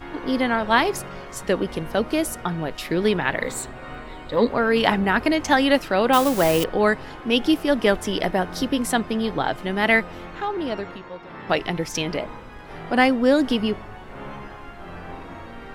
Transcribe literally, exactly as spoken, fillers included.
need in our lives so that we can focus on what truly matters. Don't worry, I'm not going to tell you to throw it all away or make you feel guilty about keeping something you love, no matter how many other people don't quite understand it. But I will give you